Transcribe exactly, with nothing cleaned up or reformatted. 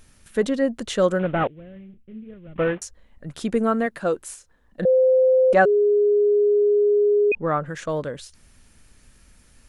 fidgeted the children about wearing India rubbers and keeping on their coats, and were on her shoulders.